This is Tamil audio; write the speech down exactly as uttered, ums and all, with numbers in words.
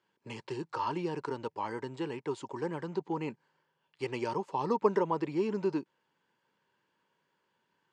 நேத்து காலியா இருக்கிற அந்த பாழடைஞ்ச லைட் ஹவுஸுக்குள்ள நடந்து போனேன். என்னை யாரோ ஃபாலோ பண்ற மாதிரியே இருந்தது.